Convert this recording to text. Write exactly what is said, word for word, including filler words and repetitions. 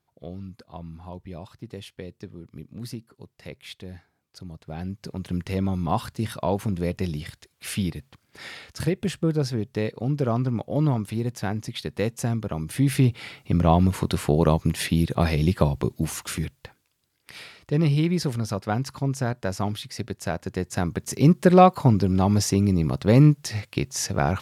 Und am halb acht dann später wird mit Musik und Texten zum Advent unter dem Thema «Mach dich auf und werde Licht» gefeiert. Das Krippenspiel das wird dann unter anderem auch noch am vierundzwanzigsten Dezember am fünf Uhr im Rahmen der Vorabendfeier an Heiligabend aufgeführt. Diesen Hinweis auf ein Adventskonzert am Samstag, siebzehnten Dezember zu Interlaken unter dem Namen «Singen im Advent» gibt es Werk